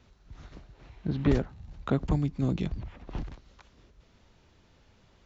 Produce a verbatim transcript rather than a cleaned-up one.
сбер как помыть ноги